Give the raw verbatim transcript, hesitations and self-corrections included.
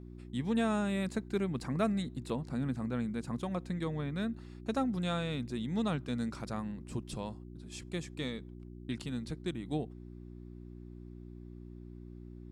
이 분야의 책들은 뭐 장단이 있죠. 당연히 장단이 있는데 장점 같은 경우에는 해당 분야에 이제 입문할 때는 가장 좋죠. 쉽게 쉽게 읽히는 책들이고